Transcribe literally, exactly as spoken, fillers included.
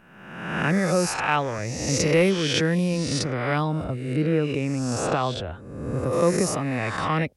I'm your host, Alloy, and today we're journeying into the realm of video gaming nostalgia, with a focus on the iconic